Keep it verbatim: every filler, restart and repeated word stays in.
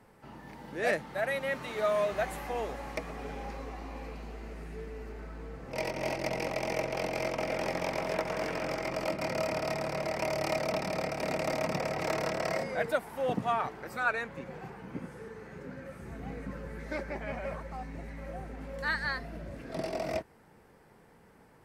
Yeah. That, that ain't empty, yo. That's full. That's a full pop. It's not empty. Uh-uh.